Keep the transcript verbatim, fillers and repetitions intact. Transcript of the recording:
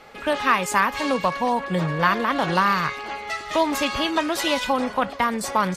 เครือข่ายสาธารณูปโภคหนึ่งล้านล้านดอลลาร์กลุ่มสิทธิมนุษยชนกดดันสปอน